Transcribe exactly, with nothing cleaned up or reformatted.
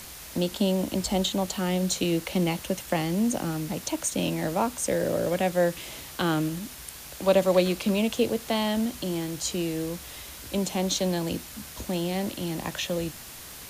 making intentional time to connect with friends um, by texting or Voxer or whatever, um, whatever way you communicate with them, and to intentionally plan and actually